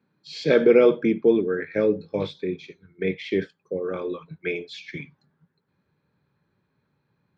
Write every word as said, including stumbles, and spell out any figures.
Several people were held hostage in a makeshift corral on Main Street.